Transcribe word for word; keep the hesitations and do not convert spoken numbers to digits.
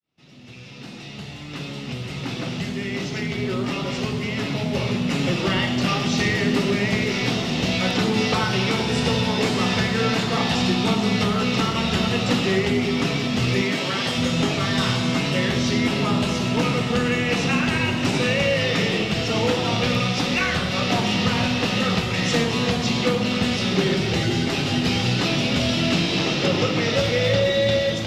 Look at